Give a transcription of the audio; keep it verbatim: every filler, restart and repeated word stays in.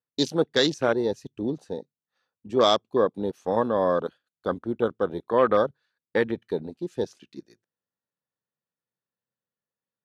اس میں کئی سارے ایسے ٹولس ہیں جو آپ کو اپنے فون اور کمپیوٹر پر ریکارڈ اور ایڈٹ کرنے کی فیسلٹی دیتے ہیں۔